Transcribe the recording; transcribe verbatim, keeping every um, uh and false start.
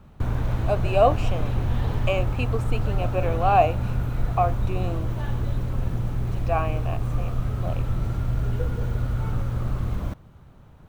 of the ocean, and people seeking a better life are doomed to die in that same place.